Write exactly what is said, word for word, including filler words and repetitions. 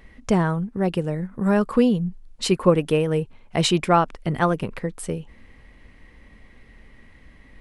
"Down, regular, royal queen," she quoted gaily as she dropped an elegant curtsy.